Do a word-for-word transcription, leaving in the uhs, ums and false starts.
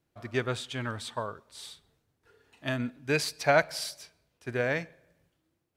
to give us generous hearts. And this text today